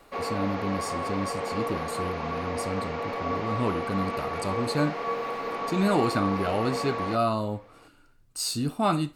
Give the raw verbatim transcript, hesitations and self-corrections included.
现在那边的时间是几点，所以我们用三种不同的问候语跟你打个招呼先。今天我想聊一些比较奇幻一